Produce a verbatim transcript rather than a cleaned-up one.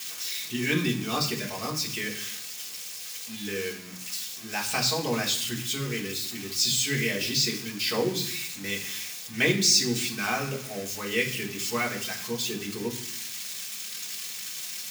Puis une des nuances qui est importante, c'est que le, la façon dont la structure et le, le tissu réagissent, c'est une chose, mais même si au final, on voyait que des fois, avec la course, il y a des groupes